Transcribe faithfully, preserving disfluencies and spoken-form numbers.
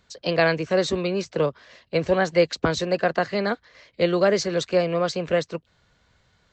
en garantizar el suministro en zonas de expansión de Cartagena, en lugares en los que hay nuevas infraestructuras